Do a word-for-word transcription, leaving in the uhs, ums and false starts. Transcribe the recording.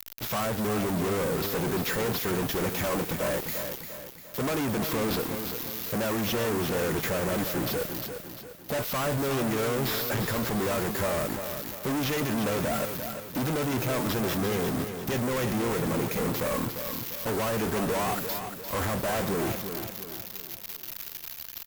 Five million euros that had been transferred into an account at the bank. The money had been frozen, and now Rouget was there to try and unfreeze it. That five million euros had come from the Aga Khan, but Rouget didn't know that. Even though the account was in his name, he had no idea where the money came from, or why it had been blocked, or how badly